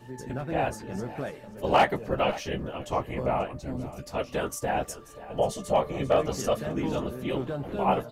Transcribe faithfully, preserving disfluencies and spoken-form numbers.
Nothing else can replace. The lack of production I'm talking about in terms of the touchdown stats. I'm also talking about the stuff he leaves on the field. A lot of